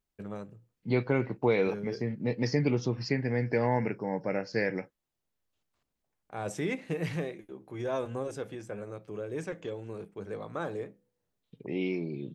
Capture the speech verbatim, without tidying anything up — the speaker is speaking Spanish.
hermano. Yo creo que puedo. Me, Eh, sien- me- me siento lo suficientemente hombre como para hacerlo. Ah, sí, cuidado, no desafíes a la naturaleza que a uno después le va mal, ¿eh? Y